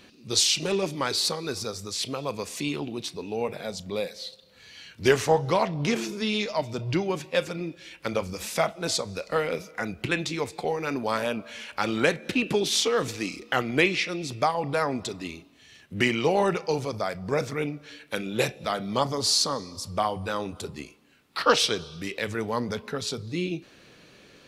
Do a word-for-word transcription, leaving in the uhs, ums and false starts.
The smell of my son is as the smell of a field which the Lord has blessed. Therefore God give thee of the dew of heaven and of the fatness of the earth and plenty of corn and wine, and let people serve thee and nations bow down to thee. Be Lord over thy brethren, and let thy mother's sons bow down to thee. Cursed be everyone that curseth thee,